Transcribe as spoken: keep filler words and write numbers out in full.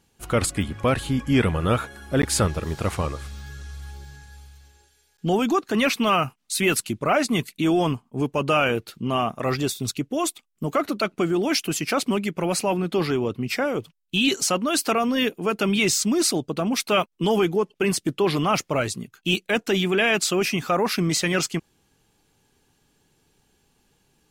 В Карской епархии иеромонах Александр Митрофанов. Новый год, конечно, светский праздник, и он выпадает на рождественский пост, но как-то так повелось, что сейчас многие православные тоже его отмечают. И, с одной стороны, в этом есть смысл, потому что Новый год, в принципе, тоже наш праздник, и это является очень хорошим миссионерским